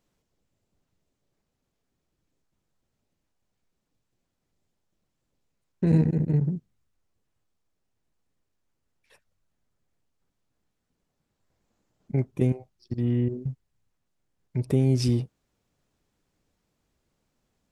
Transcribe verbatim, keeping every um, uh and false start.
Uhum. Entendi. Entendi.